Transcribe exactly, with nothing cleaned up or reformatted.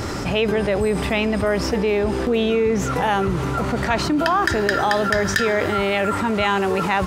behavior that we've trained the birds to do. We use um, a percussion block so that all the birds hear it and they're able to come down, and we have